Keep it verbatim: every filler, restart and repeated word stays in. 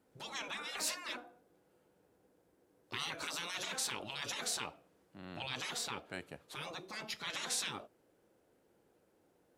Bugün de versinler. Eğer kazanacaksa, olacaksa, hmm. olacaksa, peki. sandıktan çıkacaksa,